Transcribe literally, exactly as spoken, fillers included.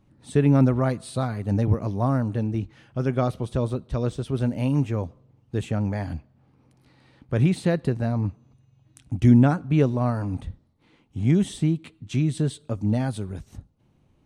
sitting on the right side, and they were alarmed. And the other Gospels tells, tell us this was an angel, this young man. But he said to them, "Do not be alarmed. You seek Jesus of Nazareth,